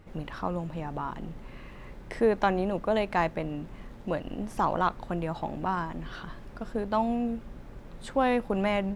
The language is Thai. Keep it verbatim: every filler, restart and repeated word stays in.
มิดเข้าโรงพยาบาลคือตอนนี้หนูก็เลยกลายเป็นเหมือนเสาหลักคนเดียวของบ้านค่ะก็คือต้องช่วยคุณแม่